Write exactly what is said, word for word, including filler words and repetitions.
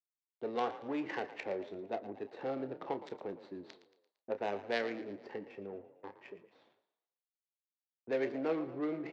the life we have chosen that will determine the consequences of our very intentional actions. There is no room